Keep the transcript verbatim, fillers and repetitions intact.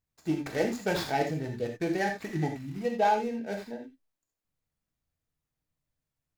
den grenzüberschreitenden Wettbewerb für Immobiliendarlehen öffnen?